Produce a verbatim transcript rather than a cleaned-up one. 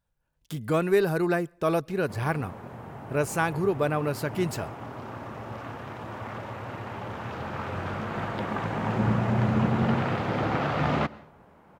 कि गनवेलहरूलाई तलतिर झार्न र साँघुरो बनाउन सकिन्छ?